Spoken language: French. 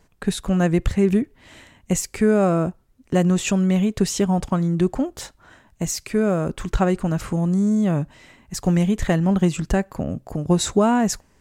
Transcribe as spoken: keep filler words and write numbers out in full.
que ce qu'on avait prévu ? Est-ce que euh, la notion de mérite aussi rentre en ligne de compte ? Est-ce que euh, tout le travail qu'on a fourni, euh, est-ce qu'on mérite réellement le résultat qu'on, qu'on reçoit ? Est-ce